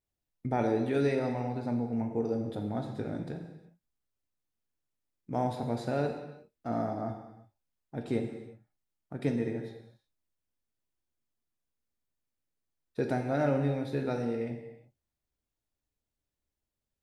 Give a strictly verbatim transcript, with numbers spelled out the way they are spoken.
Vale, yo de Amalmotes tampoco me acuerdo de muchas más, sinceramente. Vamos a pasar a... ¿A quién? ¿A quién dirías? Se Tangana, lo único que sé es la de...